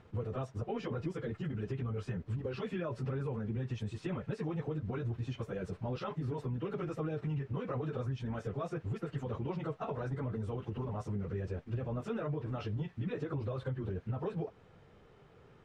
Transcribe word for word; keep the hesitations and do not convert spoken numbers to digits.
В этот раз за помощью обратился коллектив библиотеки номер семь. В небольшой филиал централизованной библиотечной системы на сегодня ходит более двух тысяч постояльцев. Малышам и взрослым не только предоставляют книги, но и проводят различные мастер-классы, выставки фотохудожников, а по праздникам организовывают культурно-массовые мероприятия. Для полноценной работы в наши дни библиотека нуждалась в компьютере. На просьбу